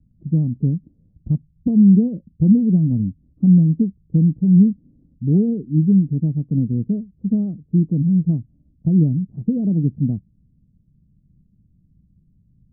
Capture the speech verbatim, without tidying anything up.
기자와 함께 박범계 법무부 장관이 한명숙 전 총리 모해 이중 조사 사건에 대해서 수사 지휘권 행사 관련 자세히 알아보겠습니다.